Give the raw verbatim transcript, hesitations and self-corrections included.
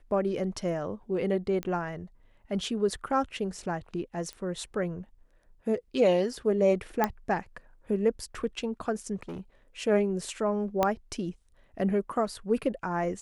body and tail were in a dead line, and she was crouching slightly as for a spring. Her ears were laid flat back, her lips twitching constantly, showing the strong white teeth, and her cross wicked eyes